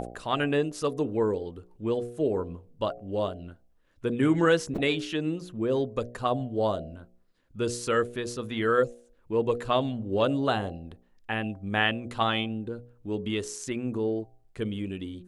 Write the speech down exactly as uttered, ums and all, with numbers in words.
continents of the world will form but one. The numerous nations will become one. The surface of the earth will become one land, and mankind will be a single community.